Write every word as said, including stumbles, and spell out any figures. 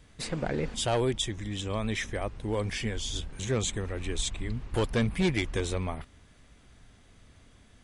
Cały cywilizowany świat, łącznie z Związkiem Radzieckim, potępili te zamachy.